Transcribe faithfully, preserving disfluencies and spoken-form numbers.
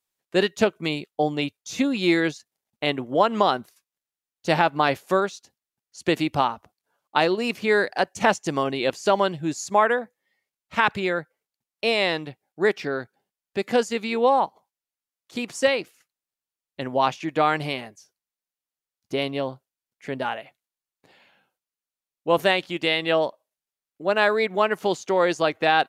that it took me only two years and one month to have my first Spiffy Pop. I leave here a testimony of someone who's smarter, happier, and richer because of you all. Keep safe and wash your darn hands. Daniel Trindade. Well, thank you, Daniel. When I read wonderful stories like that,